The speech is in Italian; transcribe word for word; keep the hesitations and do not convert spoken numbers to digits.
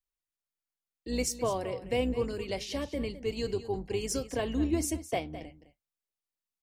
Le spore vengono rilasciate nel periodo compreso tra luglio e settembre.